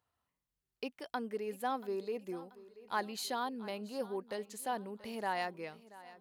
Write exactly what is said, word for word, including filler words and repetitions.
ਇਕ ਅੰਗਰੇਜ਼ਾਂ ਵੇਲੇ ਦਿਓ ਆਲੀਸ਼ਾਨ ਮਹਿੰਗੇ ਹੋਟਲ ਚ ਸਾਨੂੰ ਠਹਿਰਾਇਆ ਗਿਆ.